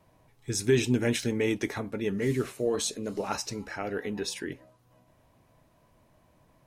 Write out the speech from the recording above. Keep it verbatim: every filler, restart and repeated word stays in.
His vision eventually made the company a major force in the blasting powder industry.